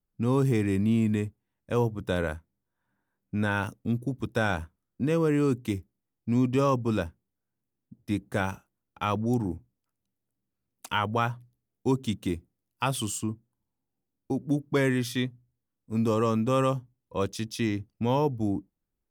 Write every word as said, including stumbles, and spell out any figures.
n'ohere niile ewepụtara na nkwupụta a na-enweghị oke n'ụdị ọbụla dịka agbụrụ, agba, okike, asụsụ, okpukperechi, ndọrọ ndọrọ ọchịchị ma ọ bụ